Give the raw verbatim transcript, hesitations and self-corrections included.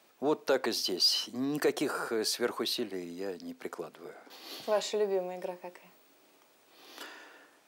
Вот так и здесь. Никаких сверхусилий я не прикладываю. Ваша любимая игра какая?